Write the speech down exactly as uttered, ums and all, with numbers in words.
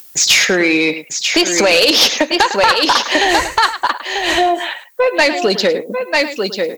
It's true. It's true. This week. This week. But mostly true. But mostly true.